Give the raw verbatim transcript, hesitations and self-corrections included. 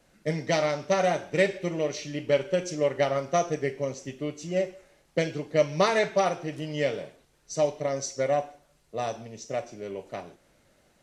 în garantarea drepturilor și libertăților garantate de Constituție, pentru că mare parte din ele s-au transferat la administrațiile locale.